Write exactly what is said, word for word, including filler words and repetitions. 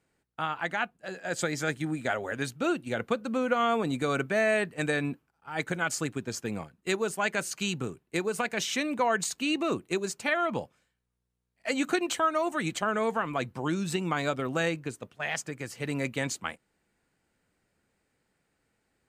Uh, I got, uh, so he's like, you, we got to wear this boot. You got to put the boot on when you go to bed. And then I could not sleep with this thing on. It was like a ski boot. It was like a shin guard ski boot. It was terrible. And you couldn't turn over. You turn over, I'm like bruising my other leg because the plastic is hitting against my